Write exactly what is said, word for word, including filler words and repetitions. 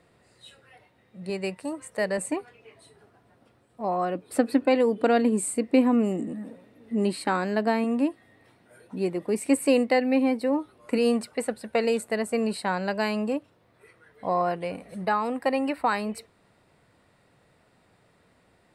ये देखें इस तरह से। और सबसे पहले ऊपर वाले हिस्से पे हम निशान लगाएंगे। ये देखो इसके सेंटर में है जो थ्री इंच पे सबसे पहले इस तरह से निशान लगाएंगे और डाउन करेंगे फाइव इंच